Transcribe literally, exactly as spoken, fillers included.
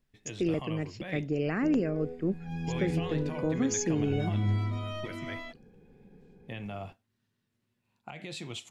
Στείλε τον αρχικαγκελάριό του στο γειτονικό βασίλειο.